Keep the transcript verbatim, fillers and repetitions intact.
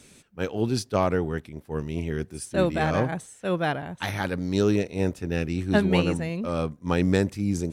My oldest daughter working for me here at the studio. So badass. So badass. I had Amelia Antonetti, who's Amazing. one of uh, my mentees and